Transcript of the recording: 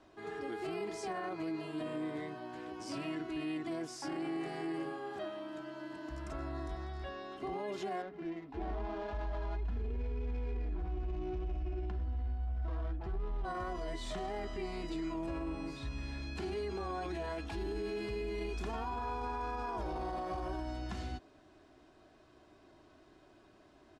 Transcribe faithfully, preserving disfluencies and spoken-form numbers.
Довірся мені, зір піднеси. Боже, але ще підіймусь, ти моя кітва.